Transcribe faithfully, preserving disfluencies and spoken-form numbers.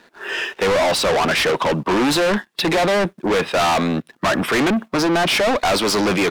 They were also on a show called Bruiser together with um, Martin Freeman was in that show, as was Olivia